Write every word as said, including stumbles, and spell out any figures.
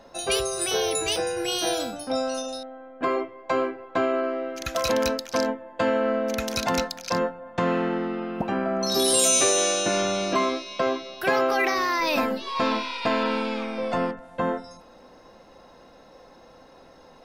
Pick me, pick me. Crocodile.